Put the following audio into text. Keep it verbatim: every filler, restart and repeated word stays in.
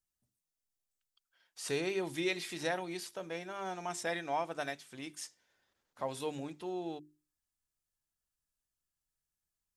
Sei, eu vi, eles fizeram isso também na, numa série nova da Netflix. Causou muito.